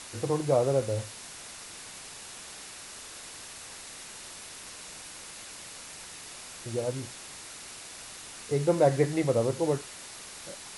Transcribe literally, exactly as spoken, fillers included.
इसका थोड़ी ज़्यादा रहता है। यार एकदम एग्जैक्ट नहीं पता मेरे को, बट